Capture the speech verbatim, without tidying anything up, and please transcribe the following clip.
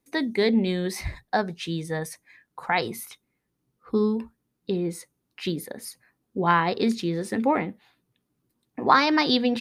the good news of Jesus Christ. Who is Jesus? Why is Jesus important? Why am I even